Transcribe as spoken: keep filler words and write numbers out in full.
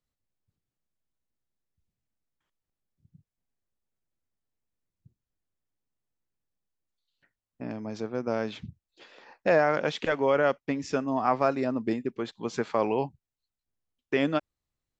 É, mas é verdade. É, a- acho que agora, pensando, avaliando bem depois que você falou, tendo